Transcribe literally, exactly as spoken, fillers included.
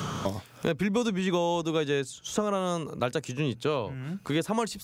어. 빌보드 뮤직 어워드가 이제 수상을 하는 날짜 기준이 있죠. 음. 그게 삼월 십사